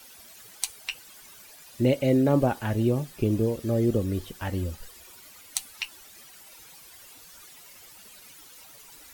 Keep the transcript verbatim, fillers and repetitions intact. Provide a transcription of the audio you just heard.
Ne en namba ariyo kendo noyudo mich ariyo.